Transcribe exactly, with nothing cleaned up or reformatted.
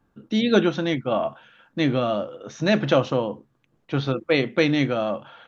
第一个就是那个那个 Snape 教授，就是被被那个